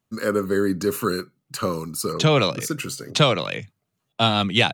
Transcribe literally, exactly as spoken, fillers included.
and a very different tone. So totally, it's interesting. Totally. Um, yeah,